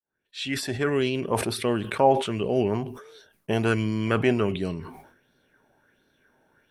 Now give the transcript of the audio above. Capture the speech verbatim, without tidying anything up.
She is the heroine of the story "Cauldron the Ogham" and "The Mabinogion".